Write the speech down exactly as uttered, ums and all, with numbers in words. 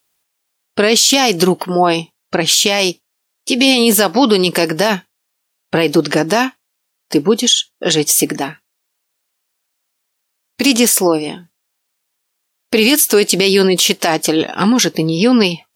Прощай, друг мой, прощай. Тебя я не забуду никогда. Пройдут года, ты будешь жить всегда. Предисловие. Приветствую тебя, юный читатель, а может и не юный.